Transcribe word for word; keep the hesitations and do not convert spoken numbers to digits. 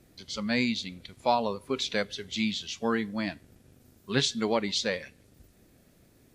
It's amazing to follow the footsteps of Jesus where he went. Listen to what he said.